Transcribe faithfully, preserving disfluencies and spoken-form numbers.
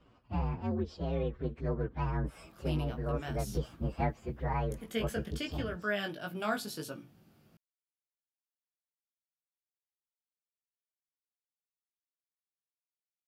Uh, and we share it with global brands to enable also that business helps to drive. It takes a particular change. brand of narcissism.